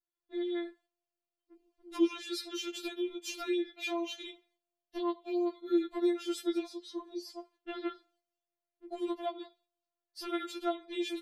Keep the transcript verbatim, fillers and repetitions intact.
To, że się słyszy, czytaj, czytaj książki, to, to powiększy swój zasób słownictwa. Mhm. Mówię naprawdę. Serio czytam, mniejszy